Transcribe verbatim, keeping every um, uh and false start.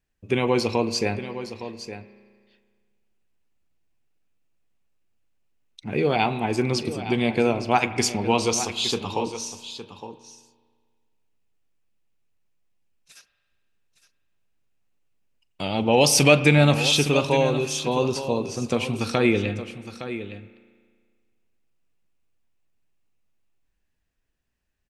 الدنيا بايظه خالص يعني. الدنيا بايظه خالص يعني. ايوه يا عم، عايزين نظبط ايوه يا عم، الدنيا عايزين كده، صباح نظبط الدنيا الجسم كده، باظ صباح لسه في الجسم الشتاء باظ يا اسطى في خالص. الشتاء خالص. أه بوظت بقى الدنيا انا في بوظت الشتاء بقى ده الدنيا انا في خالص الشتاء ده خالص خالص، خالص انت مش خالص متخيل خالص، انت مش يعني. متخيل يعني.